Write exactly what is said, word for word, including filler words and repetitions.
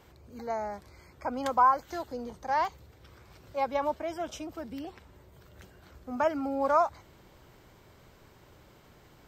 il Cammino Balteo, quindi il tre, e abbiamo preso il cinque B, un bel muro